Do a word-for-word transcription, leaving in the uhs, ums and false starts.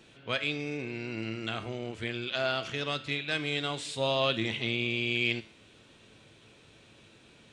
وإنه في الآخرة لمن الصالحين.